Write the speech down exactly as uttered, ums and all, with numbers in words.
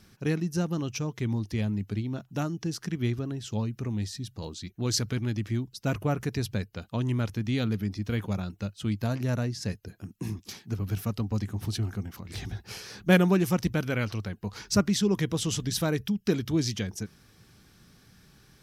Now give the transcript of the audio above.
realizzavano ciò che molti anni prima Dante scriveva nei suoi Promessi Sposi. Vuoi saperne di più? Star Quark ti aspetta ogni martedì alle ventitré e quaranta su Italia Rai sette. Devo aver fatto un po' di confusione con i fogli. Beh, non voglio farti perdere altro tempo. Sappi solo che posso soddisfare tutte le tue esigenze.